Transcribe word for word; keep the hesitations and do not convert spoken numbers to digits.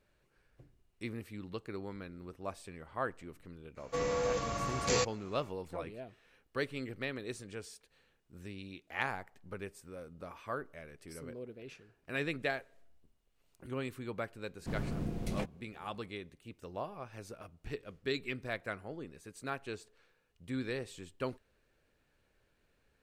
even if you look at a woman with lust in your heart, you have committed adultery. That takes to a whole new level of like, oh, yeah. breaking a commandment isn't just the act, but it's the, the heart attitude it's of the it. Motivation. And I think that, going if we go back to that discussion of, of being obligated to keep the law, has a, bit, a big impact on holiness. It's not just do this, just don't.